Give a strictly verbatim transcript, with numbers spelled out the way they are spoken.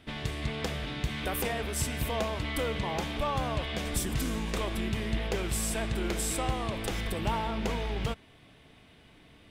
Ta fièvre si forte m'emporte, surtout continue de cette sorte, ton amour me